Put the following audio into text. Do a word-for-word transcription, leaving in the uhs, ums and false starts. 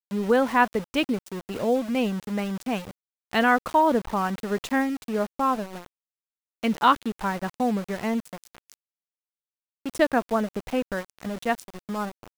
You will have the dignity of the old name to maintain, and are called upon to return to your fatherland, and occupy the home of your ancestors. He took up one of the papers and adjusted his monocle.